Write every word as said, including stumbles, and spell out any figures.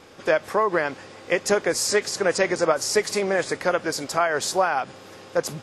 that program, it took us six, it's going to take us about sixteen minutes to cut up this entire slab. That's